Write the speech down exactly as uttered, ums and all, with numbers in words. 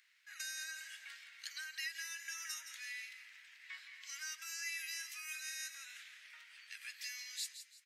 Everything was